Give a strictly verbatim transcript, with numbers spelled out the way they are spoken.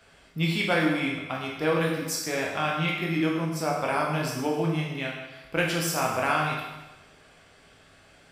Nechýbajú im ani teoretické a niekedy dokonca právne zdôvodnenia, prečo sa brániť.